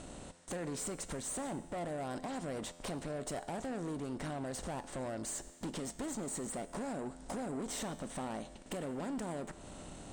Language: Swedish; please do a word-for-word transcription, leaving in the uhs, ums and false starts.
thirty-six percent better on average compared to other leading commerce platforms. Because businesses that grow, grow with Shopify. Get a one dollar